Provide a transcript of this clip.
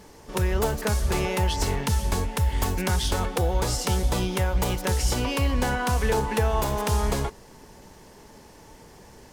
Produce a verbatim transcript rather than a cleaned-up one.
Было как прежде, наша осень, и я в ней так сильно влюблен.